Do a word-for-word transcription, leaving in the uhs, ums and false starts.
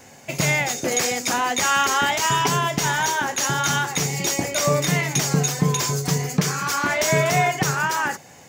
कैसे सजाया जाता है तुम्हें